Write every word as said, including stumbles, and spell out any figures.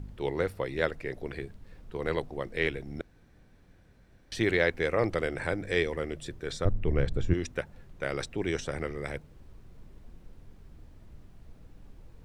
tuon leffan jälkeen, kun he tuon elokuvan eilen näkivät. Siiri äiti Rantanen, hän ei ole nyt sitten sattuneesta syystä täällä studiossa, hänellä lähet